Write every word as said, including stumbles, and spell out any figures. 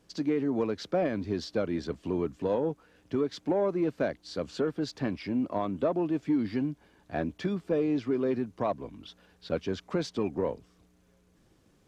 investigator will expand his studies of fluid flow to explore the effects of surface tension on double diffusion and two-phase related problems, such as crystal growth.